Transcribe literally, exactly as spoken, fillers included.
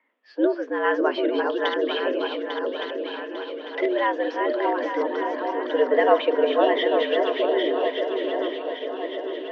Znów znalazła się magiczny świat. Tym razem spotkała syna, który wydawał się groźniejszy niż wcześniej.